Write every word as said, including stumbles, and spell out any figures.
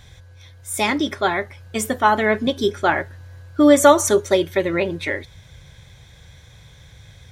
Sandy Clark is the father of Nicky Clark, who has also played for the Rangers.